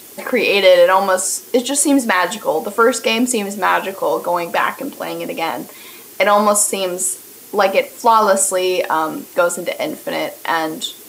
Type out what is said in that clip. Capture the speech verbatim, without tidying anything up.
created, it almost, it just seems magical. The first game seems magical, going back and playing it again. It almost seems like it flawlessly um, goes into infinite, and